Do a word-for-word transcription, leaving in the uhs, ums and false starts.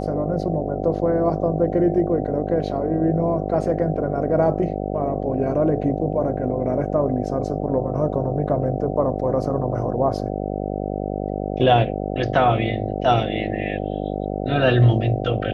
Barcelona en su momento fue bastante crítico y creo que Xavi vino casi a que entrenar gratis para apoyar al equipo para que lograra estabilizarse por lo menos económicamente para poder hacer una mejor base. Claro, no estaba bien, no estaba bien, eh, no era el momento, pero